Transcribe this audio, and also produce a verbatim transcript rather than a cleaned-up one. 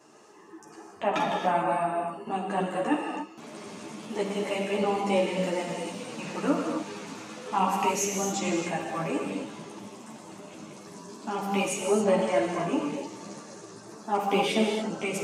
టమాటా బాగా మగ్గాలి కదా, దగ్గరికి అయిపోయి నూనె తేలింది కదండి. ఇప్పుడు హాఫ్ టీ స్పూన్ జీలకర్ర పొడి, హాఫ్ టీ స్పూన్ ధనియాల పొడి, హాఫ్ టీ స్పూన్ టీ